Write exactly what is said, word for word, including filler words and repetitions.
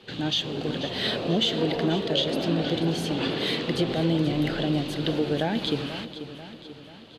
нашего города мощи были к нам торжественно перенесены, где поныне они хранятся в дубовой раке.